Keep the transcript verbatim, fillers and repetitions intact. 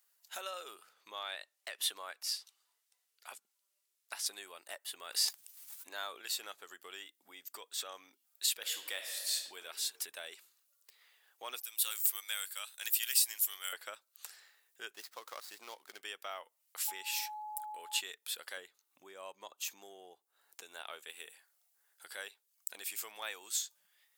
Hello, my Epsomites. I've, that's a new one, Epsomites. Now, listen up, everybody. We've got some special guests with us today. One of them's over from America, and if you're listening from America, look, this podcast is not going to be about fish or chips, okay? We are much more than that over here, okay? And if you're from Wales,